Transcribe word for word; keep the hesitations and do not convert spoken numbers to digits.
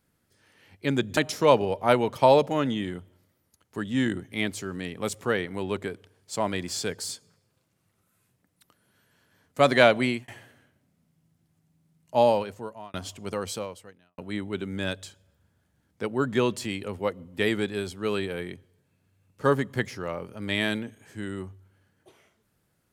In the day of trouble, I will call upon you, for you answer me. Let's pray, and we'll look at Psalm eighty-six. Father God, we all, if we're honest with ourselves right now, we would admit that we're guilty of what David is really a perfect picture of, a man who